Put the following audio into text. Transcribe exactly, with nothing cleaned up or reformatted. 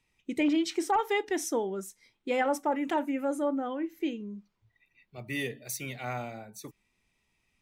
E tem gente que só vê pessoas. E aí elas podem estar vivas ou não, enfim. Mabê, assim, a, se eu